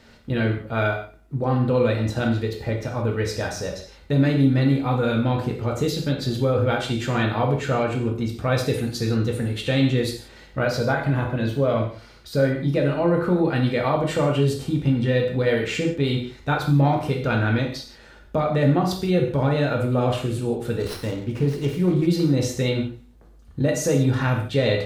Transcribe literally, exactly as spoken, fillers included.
you know, uh, one dollar in terms of its peg to other risk assets. There may be many other market participants as well who actually try and arbitrage all of these price differences on different exchanges, right? So that can happen as well. So you get an oracle and you get arbitragers keeping J E D where it should be. That's market dynamics. But there must be a buyer of last resort for this thing, because if you're using this thing, let's say you have J E D